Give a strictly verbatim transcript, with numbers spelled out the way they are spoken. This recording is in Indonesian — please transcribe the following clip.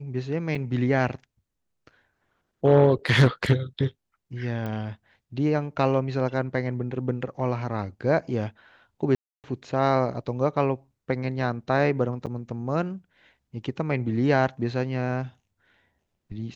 Biasanya main biliar. Oke, oke, oke. Iya, dia yang kalau misalkan pengen bener-bener olahraga ya, aku biasanya futsal atau enggak kalau pengen nyantai bareng temen-temen, ya kita main biliar biasanya. Jadi